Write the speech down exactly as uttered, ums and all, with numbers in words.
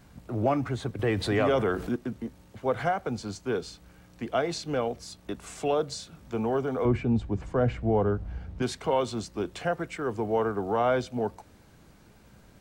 One precipitates the, the other. The other. What happens is this. The ice melts, it floods the northern oceans with fresh water. This causes the temperature of the water to rise more